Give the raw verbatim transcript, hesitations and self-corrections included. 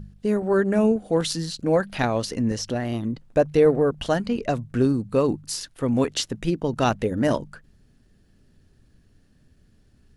There were no horses nor cows in this land, but there were plenty of blue goats from which the people got their milk.